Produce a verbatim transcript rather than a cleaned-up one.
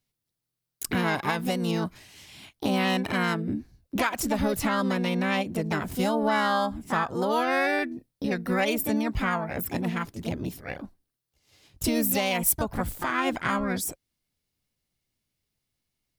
uh, a venue. And um, got to the hotel Monday night, did not feel well. Thought, Lord, your grace and your power is going to have to get me through. Tuesday, I spoke for five hours